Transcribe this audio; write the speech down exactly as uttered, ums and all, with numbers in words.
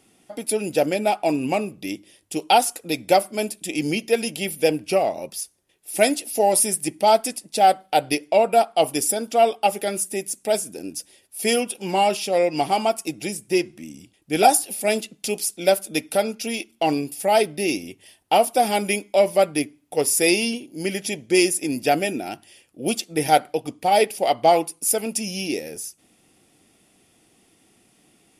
capital N'Djamena on Monday to ask the government to immediately give them jobs. French forces departed Chad at the order of the Central African States President, Field Marshal Mahamat Idriss Déby. The last French troops left the country on Friday after handing over the Kosei military base in N'Djamena, which they had occupied for about seventy years.